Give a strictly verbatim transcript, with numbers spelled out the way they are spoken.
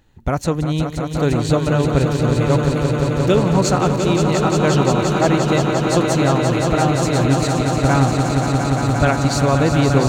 Pracovník, ktorý zomrel pred tromi rokmi, dlho sa aktívne angažoval v charite, sociálnej práci a ľudských práv. V Bratislave viedol